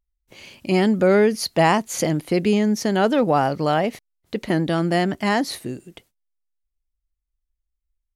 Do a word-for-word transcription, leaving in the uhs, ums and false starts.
And birds, bats, amphibians, and other wildlife depend on them as food.